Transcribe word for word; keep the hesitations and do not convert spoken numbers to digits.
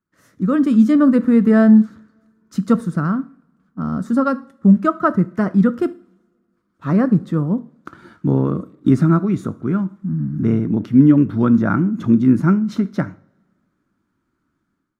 이건 이제 이재명 대표에 대한 직접 수사, 아, 수사가 본격화됐다 이렇게 봐야겠죠. 뭐 예상하고 있었고요. 음. 네, 뭐 김용 부원장, 정진상 실장